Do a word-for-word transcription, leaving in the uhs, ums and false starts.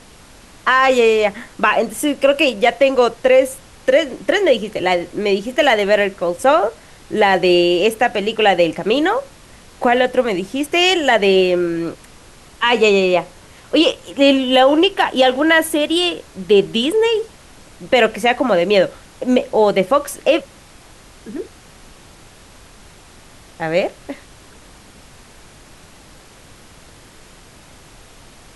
Ah, ya, ya, ya. Va, entonces creo que ya tengo tres, tres, tres me dijiste. La, me dijiste la de Better Call Saul, la de esta película del Camino. ¿Cuál otro me dijiste? La de... mm, Ah, ya, ya, ya. Oye, y la única... ¿Y alguna serie de Disney? Pero que sea como de miedo. Me- o de Fox. eh, ujú. A ver.